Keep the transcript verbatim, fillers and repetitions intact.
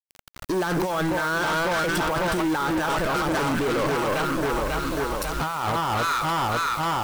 La gonna è tipo attillata, però fa un velo. Ah, ah, ah, ah.